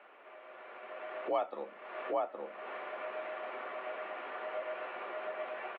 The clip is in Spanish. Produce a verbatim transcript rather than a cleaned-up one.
cuatro, cuatro.